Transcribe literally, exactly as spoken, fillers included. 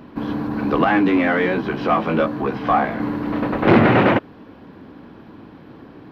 The landing areas are softened up with fire.